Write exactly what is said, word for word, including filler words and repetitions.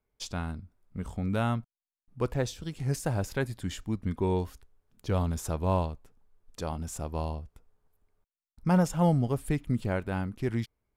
داشتن میخوندم با تشویقی که حس حسرتی توش بود میگفت جان سواد، جان سواد. من از همون موقع فکر میکردم که ریشه